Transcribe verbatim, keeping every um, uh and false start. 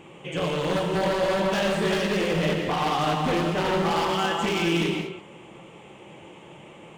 जो वो नजर है पाक तहाजी